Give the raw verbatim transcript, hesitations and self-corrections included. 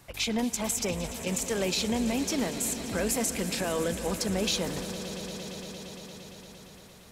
Action and testing, installation and maintenance, process control and automation.